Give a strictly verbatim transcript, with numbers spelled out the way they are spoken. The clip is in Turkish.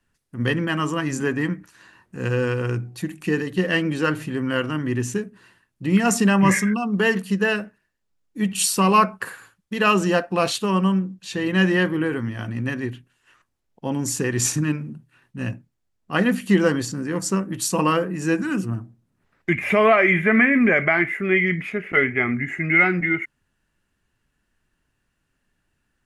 Benim en azından izlediğim e, Türkiye'deki en güzel filmlerden birisi. Dünya sinemasından belki de Üç Salak biraz yaklaştı onun şeyine diyebilirim yani. Nedir? Onun serisinin ne? Aynı fikirde misiniz yoksa Üç Salak'ı izlediniz mi? Üç Salağı izlemedim de ben şununla ilgili bir şey söyleyeceğim. Düşündüren diyorsun.